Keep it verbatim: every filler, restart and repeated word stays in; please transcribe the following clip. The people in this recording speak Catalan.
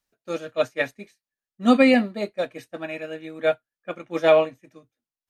Els sectors eclesiàstics no veien bé aquesta manera de viure que proposava l'Institut.